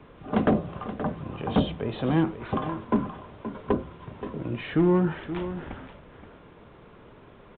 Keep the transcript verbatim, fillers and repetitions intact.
And just space them out. Ensure.